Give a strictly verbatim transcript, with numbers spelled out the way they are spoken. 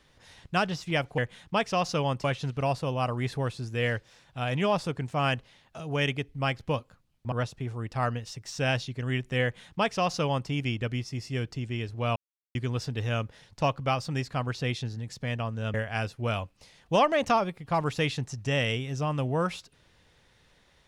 Not just if you have questions. Mike's also on questions, but also a lot of resources there. Uh, and you also can find a way to get Mike's book, My Recipe for Retirement Success. You can read it there. Mike's also on T V, W C C O T V as well. You can listen to him talk about some of these conversations and expand on them there as well. Well, our main topic of conversation today is on the worst